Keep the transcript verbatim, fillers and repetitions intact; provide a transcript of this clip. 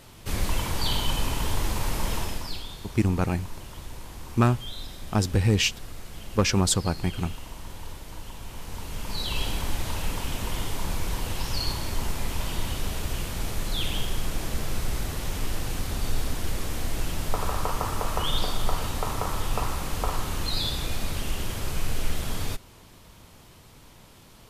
بیرون برایم. من از بهشت با شما صحبت میکنم.